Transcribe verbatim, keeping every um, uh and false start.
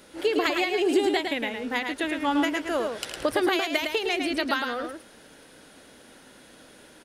কি ভাইয়া নিজেও দেখে নাই, ভাইয়াটা চোখে কম দেখে তো প্রথম ভাইয়া দেখেই নাই যে এটা বানর।